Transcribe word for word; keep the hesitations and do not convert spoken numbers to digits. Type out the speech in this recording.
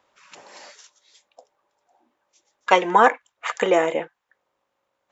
кальмар в кляре